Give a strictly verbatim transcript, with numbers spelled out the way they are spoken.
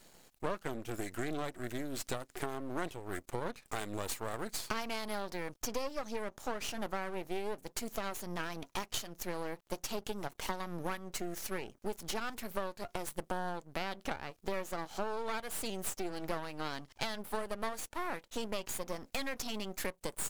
Welcome to the Greenlight Reviews dot com Rental Report. I'm Les Roberts. I'm Ann Elder. Today you'll hear a portion of our review of the two thousand nine action thriller, The Taking of Pelham one two three. With John Travolta as the bald bad guy, there's a whole lot of scene stealing going on. And for the most part, he makes it an entertaining trip that's